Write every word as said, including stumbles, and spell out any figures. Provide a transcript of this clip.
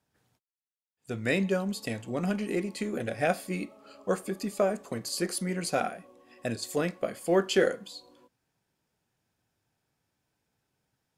The main dome stands one hundred eighty-two and a half feet or fifty-five point six meters high and is flanked by four cherubs.